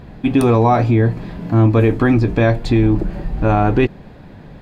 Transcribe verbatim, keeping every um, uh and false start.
We do it a lot here, um, but it brings it back to uh, basically